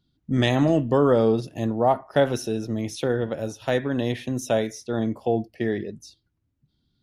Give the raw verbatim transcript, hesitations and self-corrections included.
Mammal burrows and rock crevices may serve as hibernation sites during cold periods.